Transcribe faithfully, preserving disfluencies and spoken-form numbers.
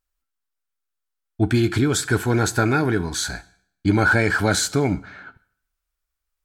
У перекрестков он останавливался и, махая хвостом,